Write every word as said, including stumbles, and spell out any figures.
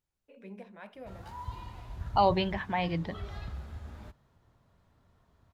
بينجح معاكي ولا لا؟ اه، بينجح معايا جدا.